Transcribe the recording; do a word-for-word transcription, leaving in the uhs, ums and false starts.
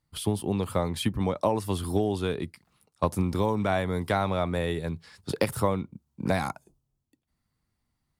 Zonsondergang, supermooi. Alles was roze. Ik had een drone bij me, een camera mee. En het was echt gewoon, nou ja...